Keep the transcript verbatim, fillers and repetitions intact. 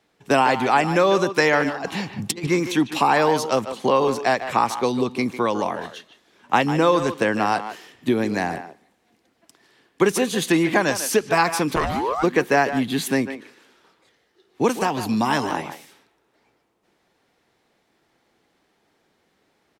than I do. I know that they are not digging through piles of clothes at Costco looking for a large. I know that they're not doing that. But it's interesting, you kind of sit back sometimes, look at that, and you just think, what if that was my life?